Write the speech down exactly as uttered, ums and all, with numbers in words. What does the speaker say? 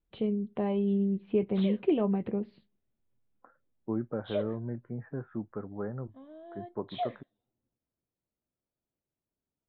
ochenta y siete mil kilómetros. Uy, para ser dos mil quince es súper bueno. El Ah, poquito que